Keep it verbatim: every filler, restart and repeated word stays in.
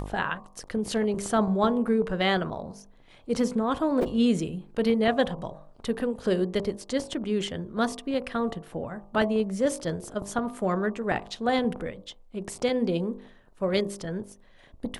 facts concerning some one group of animals, it is not only easy, but inevitable, to conclude that its distribution must be accounted for by the existence of some former direct land bridge, extending, for instance, between